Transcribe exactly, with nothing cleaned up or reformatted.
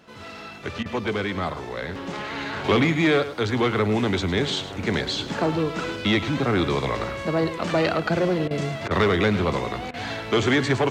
Aquí pot haver-hi marro, eh? La Lídia es diu Agramunt, a més a més, i què més? Calduc. I a quin carrer viu de Badalona? De Vall... al carrer Bailén. Carrer Bailén de Badalona. Doncs aviam si a força